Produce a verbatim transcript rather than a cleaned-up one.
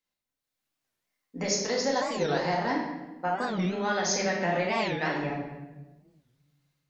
Després de la fi de la guerra, va continuar la seva carrera a Itàlia.